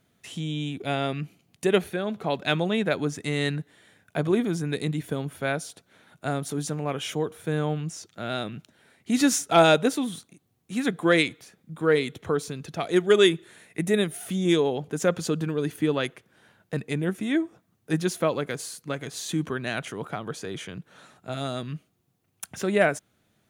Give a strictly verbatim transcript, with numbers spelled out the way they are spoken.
he um, did a film called Emily that was in, I believe it was in the Indie Film Fest. Um, so he's done a lot of short films. Um, he just, uh, this was, he's a great, great person to talk. It really, it didn't feel, this episode didn't really feel like an interview. It just felt like a, like a supernatural conversation. Um, so yeah,